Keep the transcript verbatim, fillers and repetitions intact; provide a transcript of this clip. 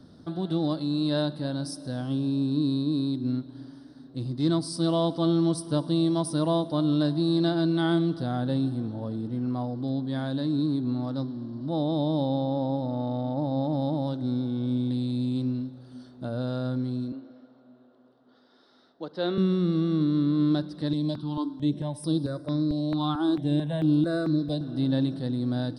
نعبد وإياك نستعين اهدنا الصراط المستقيم صراط الذين أنعمت عليهم غير المغضوب عليهم ولا الضالين آمين. وتمت كلمة ربك صدقا وعدلا لا مبدل لكلماته